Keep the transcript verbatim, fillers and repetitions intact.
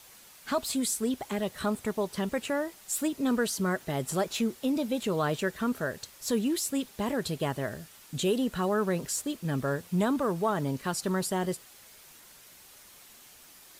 Helps you sleep at a comfortable temperature? Sleep Number smart beds let you individualize your comfort, so you sleep better together. J D Power ranks Sleep Number number one in customer satisfaction.